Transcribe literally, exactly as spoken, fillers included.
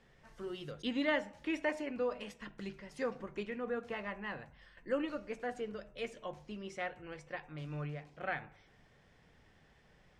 fluidos. Y dirás, ¿qué está haciendo esta aplicación? Porque yo no veo que haga nada. Lo único que está haciendo es optimizar nuestra memoria RAM.